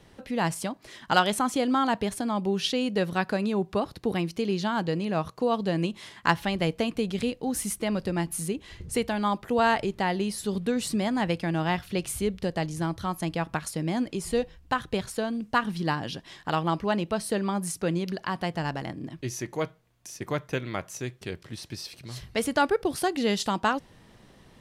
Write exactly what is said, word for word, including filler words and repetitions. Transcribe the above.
population. Alors, essentiellement, la personne embauchée devra cogner aux portes pour inviter les gens à donner leurs coordonnées afin d'être intégrés au système automatisé. C'est un emploi étalé sur deux semaines avec un horaire flexible totalisant trente-cinq heures par semaine et ce, par personne, par village. Alors, l'emploi n'est pas seulement disponible à Tête-à-la-Baleine. Et c'est quoi, c'est quoi Telmatic plus spécifiquement? Bien, c'est un peu pour ça que je, je t'en parle.